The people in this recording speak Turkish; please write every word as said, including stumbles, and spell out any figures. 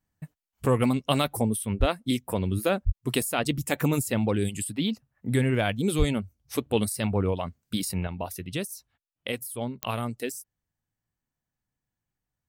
Programın ana konusunda, ilk konumuzda bu kez sadece bir takımın sembol oyuncusu değil, gönül verdiğimiz oyunun, futbolun sembolü olan bir isimden bahsedeceğiz. Edson Arantes.